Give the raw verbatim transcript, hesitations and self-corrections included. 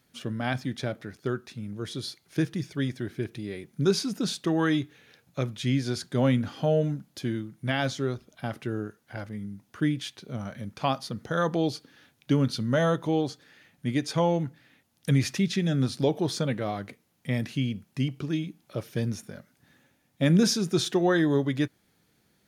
from Matthew chapter thirteen, verses fifty-three through fifty-eight. And this is the story of Jesus going home to Nazareth after having preached uh, and taught some parables, doing some miracles. And he gets home and he's teaching in this local synagogue, and he deeply offends them. And this is the story where we get